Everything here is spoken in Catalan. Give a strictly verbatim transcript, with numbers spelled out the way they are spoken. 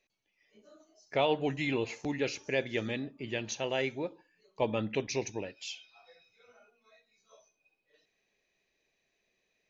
Cal bullir les fulles prèviament i llençar l'aigua com amb tots els blets.